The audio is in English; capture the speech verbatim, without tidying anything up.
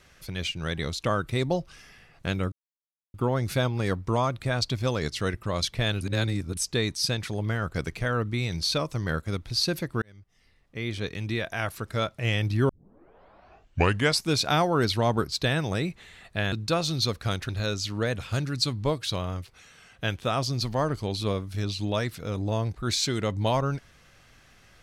Definition Radio Star Cable, and our growing family of broadcast affiliates right across Canada, the United States, Central America, the Caribbean, South America, the Pacific Rim, Asia, India, Africa, and Europe. My guest this hour is Robert Stanley, and dozens of countries, has read hundreds of books of and thousands of articles of his life-long pursuit of modern